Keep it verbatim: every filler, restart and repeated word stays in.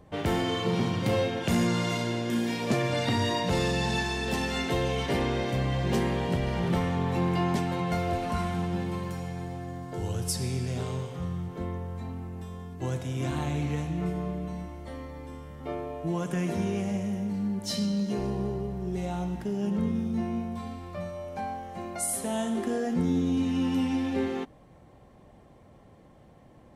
我醉了，我的爱人，我的眼睛有两个你，三个你。